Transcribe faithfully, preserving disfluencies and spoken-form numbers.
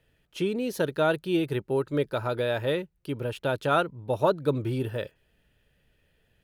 चीनी सरकार की एक रिपोर्ट में कहा गया है, कि भ्रष्टाचार बहुत गंभीर है.